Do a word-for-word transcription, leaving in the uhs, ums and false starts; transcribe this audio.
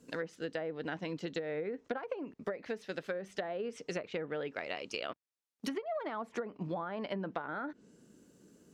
the rest of the day with nothing to do. But I think breakfast for the first date is actually a really great idea. Does anyone else drink wine in the bar?